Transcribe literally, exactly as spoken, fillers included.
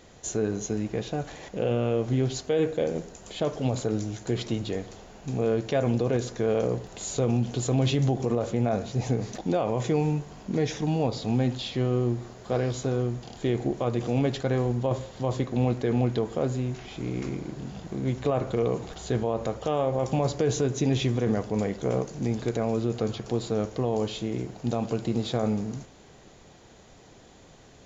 să, să zic așa. Eu sper că și acum să-l câștige. Chiar îmi doresc să, să mă și bucur la final. Știi? Da, va fi un meci frumos, un meci care o să fie cu, adică un meci care va, va fi cu multe, multe ocazii și e clar că se va ataca. Acum sper să țină și vremea cu noi, că din câte am văzut a început să plouă și Dan Păltinișan